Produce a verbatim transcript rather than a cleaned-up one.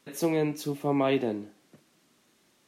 Verletzungen zu vermeiden.